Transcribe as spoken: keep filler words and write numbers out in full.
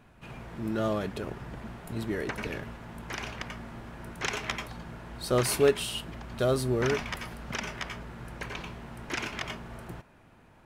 No, I don't. It needs to be right there. So switch does work.